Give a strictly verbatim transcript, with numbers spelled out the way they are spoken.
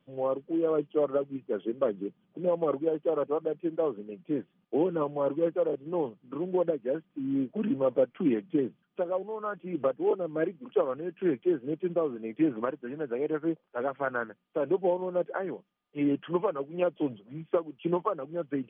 mumwe vari kuuya vachitaurira kuita zvembanje, kune vamwe vari kuuya vachitaura kuti vada ten thousand hectares, ona vamwe vari kuuya vachitaura kuti no, ndiringoda just kurima pa two hectares. Saka unoona kuti but ona mari dziri kutaurwa ne-two hectares ne-ten thousand hectares mari dzachona dzakaita sei dzakafanana. Saka ndipo unoona kuti aiwa tinofanira kunyatsonzwisisa kuti tinofanira kunyatsoita